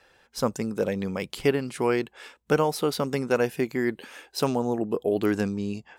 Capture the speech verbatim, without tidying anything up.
something that I knew my kid enjoyed, but also something that I figured someone a little bit older than me